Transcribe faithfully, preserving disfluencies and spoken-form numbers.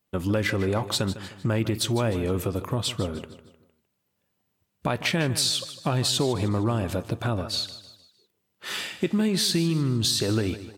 of leisurely oxen made its way over the crossroad. By chance, I saw him arrive at the palace. It may seem silly,